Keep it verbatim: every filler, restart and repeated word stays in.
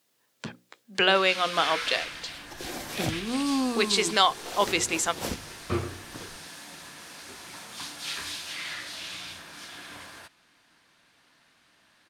p- blowing on my object. Ooh. Which is not obviously something.